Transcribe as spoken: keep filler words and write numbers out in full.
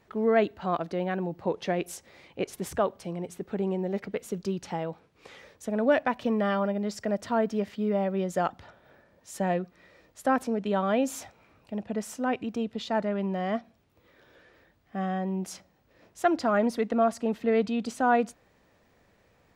great part of doing animal portraits. It's the sculpting and it's the putting in the little bits of detail. So I'm going to work back in now, and I'm just going to tidy a few areas up. So starting with the eyes, I'm going to put a slightly deeper shadow in there. And sometimes with the masking fluid you decide